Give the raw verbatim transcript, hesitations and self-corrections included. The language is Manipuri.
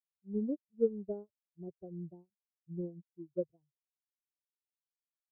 ꯅꯨꯃꯤꯠ ꯌꯨꯡꯕ ꯃꯇꯝꯗ ꯅꯣꯡ ꯆꯨꯒꯗ꯭ꯔꯥ?